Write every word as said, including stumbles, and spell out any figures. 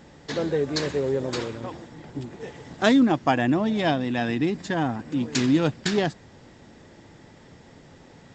¿Cuánto tiene este gobierno peronista? Hay una paranoia de la derecha y que vio espías